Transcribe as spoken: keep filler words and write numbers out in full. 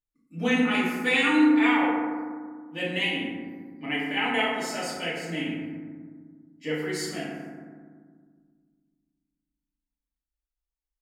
When I found out the name, when I found out the suspect's name, Jeffrey Smith,